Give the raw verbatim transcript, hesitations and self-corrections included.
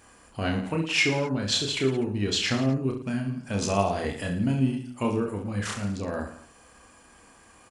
I am quite sure my sister will be as charmed with them as I and many other of my friends are.